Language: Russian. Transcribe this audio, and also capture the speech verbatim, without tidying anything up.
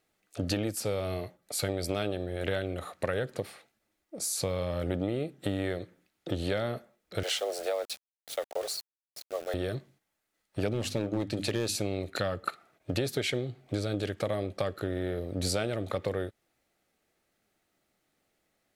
делиться своими знаниями реальных проектов с людьми, и я решил сделать свой курс с бэ вэ е. Я думаю, что он будет интересен как действующим дизайн-директорам, так и дизайнерам, которые